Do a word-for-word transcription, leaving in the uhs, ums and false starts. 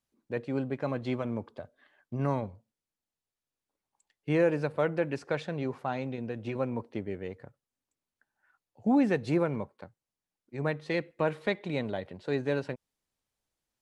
that you will become a Jivan Mukta. No. Here is a further discussion you find in the Jivan Mukti Viveka. Who is a Jivan Mukta? You might say perfectly enlightened. So is there a